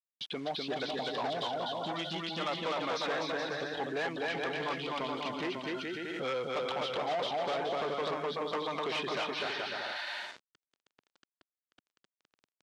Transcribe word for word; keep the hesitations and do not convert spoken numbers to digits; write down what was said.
Justement, s'il y a de la transparence, vous lui dites qu'il y en a pas dans ma scène, pas de problème, tu n'as pas besoin de t'en occuper, euh, pas de transparence, pas besoin de cocher ça.